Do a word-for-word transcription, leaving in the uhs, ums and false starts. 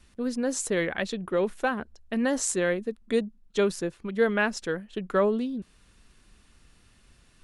It was necessary I should grow fat, and necessary that good Joseph, your master, should grow lean.